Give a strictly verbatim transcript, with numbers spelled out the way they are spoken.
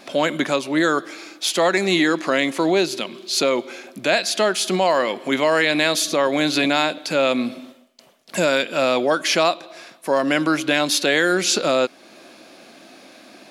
point because we are starting the year praying for wisdom. So that starts tomorrow. We've already announced our Wednesday night um, uh, uh, workshop for our members downstairs. Uh,